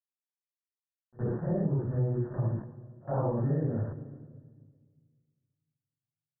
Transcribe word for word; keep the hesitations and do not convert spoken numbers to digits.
The pen was made from aloe vera.